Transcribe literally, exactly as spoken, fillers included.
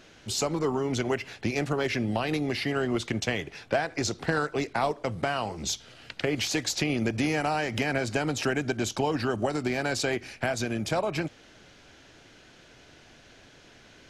some of the rooms in which the information mining machinery was contained. That is apparently out of bounds. Page sixteen, the D N I again has demonstrated the disclosure of whether the N S A has an intelligence